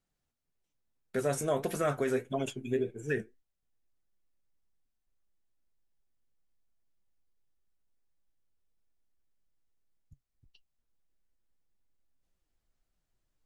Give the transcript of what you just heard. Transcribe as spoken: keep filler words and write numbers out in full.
Pensar assim, não, eu tô fazendo uma coisa que realmente eu deveria fazer.